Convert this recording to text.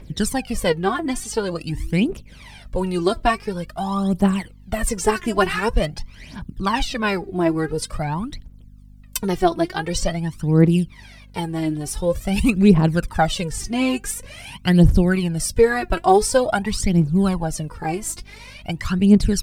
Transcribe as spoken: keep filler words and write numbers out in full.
Just like you said, not necessarily what you think, but when you look back, you're like, oh, that that's exactly what happened. Last year, my, my word was crowned, and I felt like understanding authority. And then this whole thing we had with crushing snakes and authority in the spirit, but also understanding who I was in Christ and coming into his